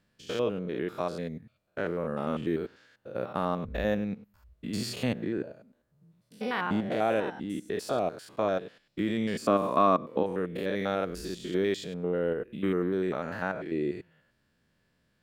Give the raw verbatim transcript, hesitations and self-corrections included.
shouldn't be causing everyone around you. Uh, um, and you just can't do that. Yeah. You gotta, you, it sucks, but beating yourself up over getting out of a situation where you were really unhappy